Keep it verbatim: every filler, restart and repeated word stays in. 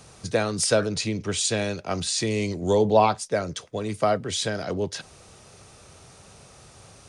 is down seventeen percent. I'm seeing Roblox down twenty-five percent. I will tell